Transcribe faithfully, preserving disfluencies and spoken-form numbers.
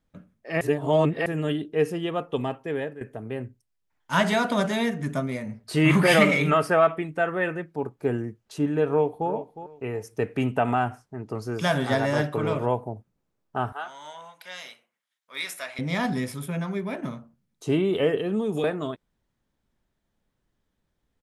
Ese, oh, ese, no, ese lleva tomate verde también. Ah, lleva tomate verde también. Sí, Ok. pero no se va a pintar verde porque el chile rojo, este, pinta más, entonces Claro, ya le agarra da el el color color. rojo. Ajá. Ok. Oye, está genial, eso suena muy bueno. Sí, e- es, muy bueno.